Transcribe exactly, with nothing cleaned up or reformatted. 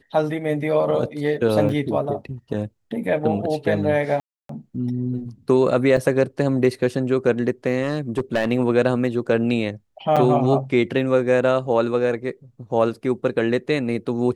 हल्दी मेहंदी और ये अच्छा संगीत ठीक वाला। है ठीक है। ठीक है, वो समझ गया ओपन मैं। रहेगा। हम्म, तो अभी ऐसा करते हैं, हम डिस्कशन जो कर लेते हैं, जो प्लानिंग वगैरह हमें जो करनी है, हाँ तो हाँ वो हाँ। केटरिंग वगैरह हॉल वगैरह के हॉल के ऊपर कर लेते हैं, नहीं तो वो